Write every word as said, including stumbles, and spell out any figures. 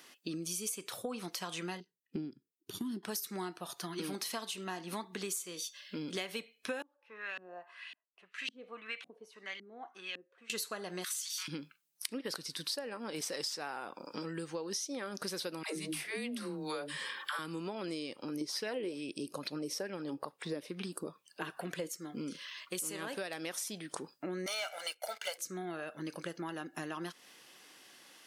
Et il me disait, c'est trop, ils vont te faire du mal. Mm. Prends un poste moins important, ils mm. vont te faire du mal, ils vont te blesser. Mm. Il avait peur que, euh, que plus j'évoluais professionnellement et euh, plus je sois à la merci. Mm. Oui, parce que t'es toute seule, hein, et ça, ça, on le voit aussi, hein, que ça soit dans les études ou euh, à un moment on est, on est seul, et, et quand on est seul, on est encore plus affaibli, quoi. Ah, complètement. Mmh. Et c'est on est vrai un peu à la merci, du coup. On est, on est complètement, euh, on est complètement à, la, à leur merci.